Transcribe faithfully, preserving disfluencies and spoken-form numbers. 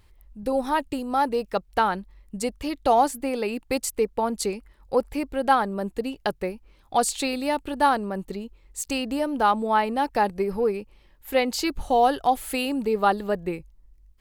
ਦੋਹਾਂ ਟੀਮਾਂ ਦੇ ਕਪਤਾਨ ਜਿੱਥੇ ਟਾਸ ਦੇ ਲਈ ਪਿੱਚ ਤੇ ਪਹੁੰਚੇ, ਉੱਥੇ ਪ੍ਰਧਾਨ ਮੰਤਰੀ ਅਤੇ ਆਸਟ੍ਰੇਲੀਆ ਪ੍ਰਧਾਨ ਮੰਤਰੀ ਸਟੇਡੀਅਮ ਦਾ ਮੁਆਇਨਾ ਕਰਦੇ ਹੋਏ ਫਰੈਂਡਸ਼ਿਪ ਹਾਲ ਆਫ਼ ਫੇਮ ਦੇ ਵੱਲ ਵਧੇ।